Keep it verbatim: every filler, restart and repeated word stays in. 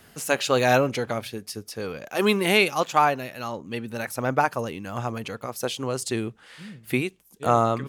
Sexually, I don't jerk off to, to to it. I mean, hey, I'll try and, I, and I'll maybe the next time I'm back, I'll let you know how my jerk off session was to mm. feet. Yeah, um,